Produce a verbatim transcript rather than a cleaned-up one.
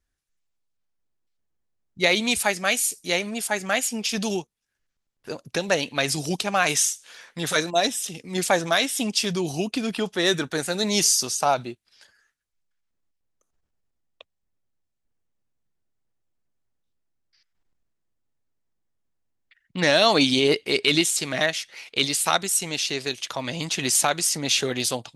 E aí me faz mais, e aí me faz mais sentido t- também, mas o Hulk é mais. Me faz mais, me faz mais sentido o Hulk do que o Pedro, pensando nisso, sabe? Não, e e- e- ele se mexe, ele sabe se mexer verticalmente, ele sabe se mexer horizontalmente.